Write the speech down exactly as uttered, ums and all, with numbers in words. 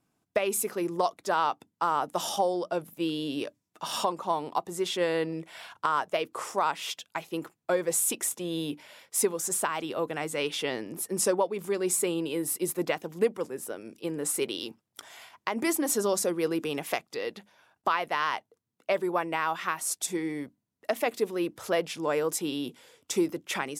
basically locked up uh, the whole of the Hong Kong opposition. Uh, they've crushed, I think, over sixty civil society organisations. And so what we've really seen is, is the death of liberalism in the city. And business has also really been affected by that. Everyone now has to effectively pledge loyalty to the Chinese